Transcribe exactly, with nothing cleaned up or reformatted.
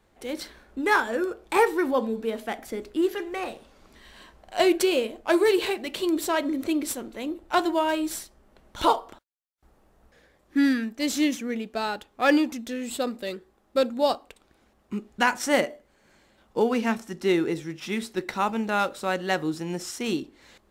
Did? No, everyone will be affected, even me. Oh dear, I really hope that King Poseidon can think of something, otherwise... Pop! Hmm, this is really bad. I need to do something. But what? That's it. All we have to do is reduce the carbon dioxide levels in the sea.